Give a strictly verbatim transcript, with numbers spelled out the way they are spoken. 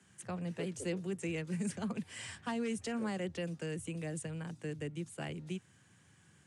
scaune pe aici, se buțâie pe scaun. Highways, cel mai recent single semnat de Dipside.